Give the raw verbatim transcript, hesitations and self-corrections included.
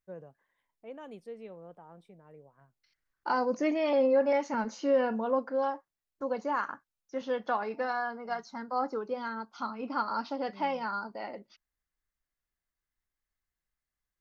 对的。哎，那你最近有没有打算去哪里玩啊？啊，我最近有点想去摩洛哥度个假，就是找一个那个全包酒店啊，躺一躺啊，晒晒太嗯，阳啊，在